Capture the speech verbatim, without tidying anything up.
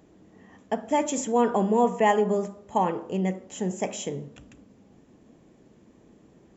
a pledge is one or more valuable pawn in a transaction